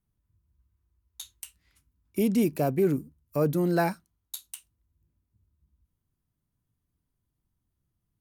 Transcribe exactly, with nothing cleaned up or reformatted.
Eid-el-Kabir ọdún ńlá.